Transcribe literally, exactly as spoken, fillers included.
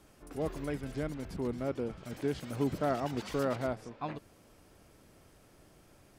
Welcome, ladies and gentlemen, to another edition of Hoops High. I'm Latrell Hassel. I'm